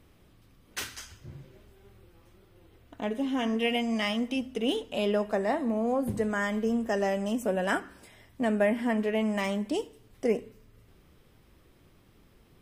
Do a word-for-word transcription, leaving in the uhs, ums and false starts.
அடுத்து one ninety-three yellow color, most demanding color ni சொல்லலாம். Number one ninety-three.